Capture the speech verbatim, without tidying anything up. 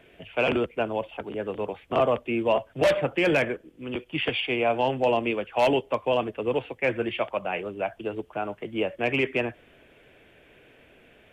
egy felelőtlen ország, vagy ez az orosz narratíva, vagy ha tényleg mondjuk kis eséllyel van valami, vagy hallottak valamit az oroszok, ezzel is akadályozzák, hogy az ukránok egy ilyet meglépjenek.